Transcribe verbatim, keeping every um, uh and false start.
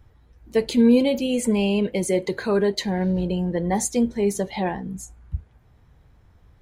The community's name is a Dakota term meaning the nesting place of herons.